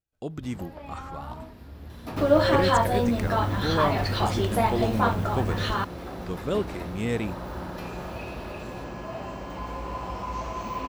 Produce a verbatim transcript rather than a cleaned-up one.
obdivu a chvál. ครูลูกค้าคะใจเย็นก่อนนะคะเดี๋ยวขอชี้แจงให้ฟังก่อนนะคะ do veľkej miery